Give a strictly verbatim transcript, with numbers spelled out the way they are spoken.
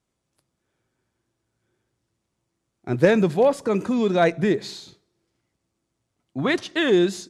And then the verse concludes like this. Which is